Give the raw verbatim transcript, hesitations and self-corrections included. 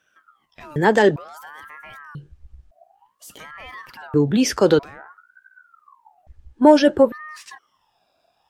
Nadal był blisko do... Może powiedzieć...